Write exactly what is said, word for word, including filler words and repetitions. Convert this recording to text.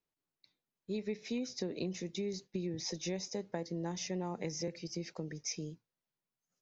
He refused to introduce bills suggested by the National Executive Committee.